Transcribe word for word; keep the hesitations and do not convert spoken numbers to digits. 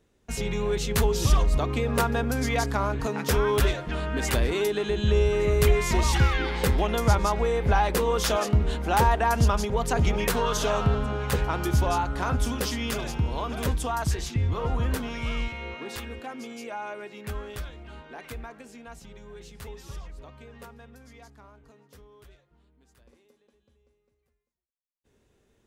See the way she pose, stuck in my memory, I can't control it. Mister Elelele, so she wanna ride my wave like ocean. Fly down, mommy, water, give me potion. And before I count two, three, no, undo twice, say she roll with me. When she look at me, I already know it. Like a magazine, I see the way she pose, stuck in my memory, I can't control it.